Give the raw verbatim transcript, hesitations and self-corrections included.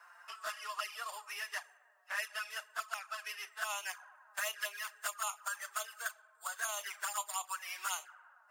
ثم ليغيره بيده، فإن لم يستطع فبلسانه، فإن لم يستطع فبقلبه، وذلك أضعف الإيمان.